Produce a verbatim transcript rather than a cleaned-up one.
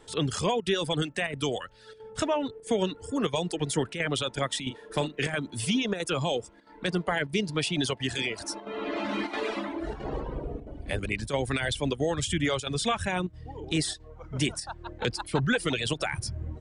een groot deel van hun tijd door. Gewoon voor een groene wand op een soort kermisattractie van ruim vier meter hoog, met een paar windmachines op je gericht. En wanneer de tovenaars van de Warner Studios aan de slag gaan, is dit het verbluffende resultaat.